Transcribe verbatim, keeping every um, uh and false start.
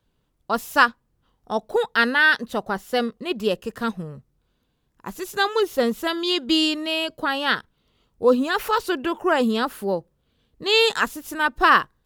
ɔsa, ɔko anaa ntɔkwasɛm ne deɛ ɛkeka ho. Asetena mu nsɛnsɛm yi bi ne kwan a ohia fa so dokoro ahiafoɔ ne asetena pa a